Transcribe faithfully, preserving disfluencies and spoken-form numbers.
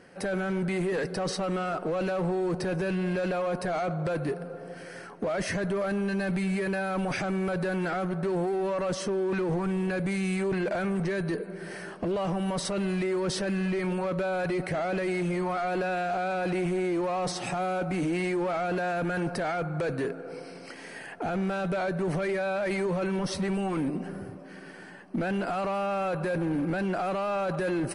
من به اعتصم وله تذلل وتعبد، وأشهد أن نبينا محمدًا عبده ورسوله النبي الأمجد. اللهم صل وسلم وبارك عليه وعلى آله وأصحابه وعلى من تعبد. أما بعد، فيا أيها المسلمون، من أراد من أراد